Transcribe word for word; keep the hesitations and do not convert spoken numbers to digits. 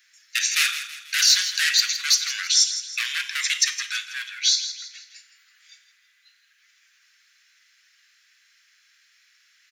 The fact that some types of customers are more profitable than others.